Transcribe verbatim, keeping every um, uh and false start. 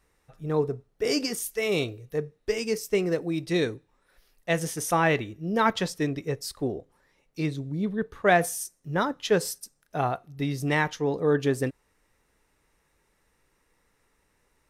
You know, the biggest thing, the biggest thing that we do as a society, not just in the, at school, is we repress not just uh, these natural urges and